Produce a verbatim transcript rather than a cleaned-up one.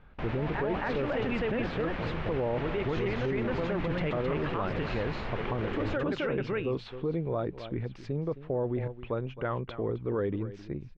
Within the great actually, I should say we serve the wall where the extremists are willing to take hostages. Upon it, to a certain degree, those flitting lights we had seen before, we had plunged down towards the Radiant Sea.